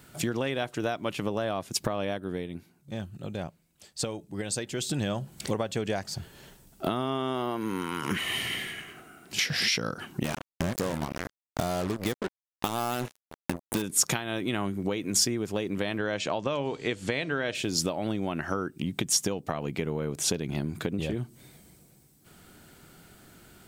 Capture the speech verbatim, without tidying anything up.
If you're late after that much of a layoff, it's probably aggravating. Yeah, no doubt. So we're going to say Tristan Hill. What about Joe Jackson? Um, sure, sure. Yeah, throw him on there. Uh, Luke Gifford? Uh, it's kind of, you know, wait and see with Leighton Vander Esch. Although, if Vander Esch is the only one hurt, you could still probably get away with sitting him, couldn't yeah. you?